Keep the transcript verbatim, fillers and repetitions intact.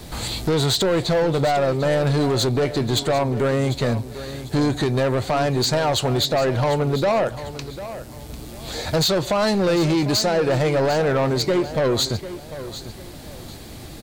There's a story told about a man who was addicted to strong drink and who could never find his house when he started home in the dark. And so finally he decided to hang a lantern on his gate post.